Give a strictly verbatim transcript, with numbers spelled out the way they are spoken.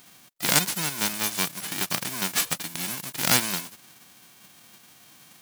Die einzelnen Länder sollten für ihre eigenen Strategien und die eigenen